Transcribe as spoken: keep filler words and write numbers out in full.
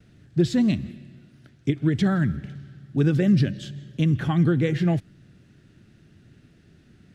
The singing, it returned with a vengeance in congregational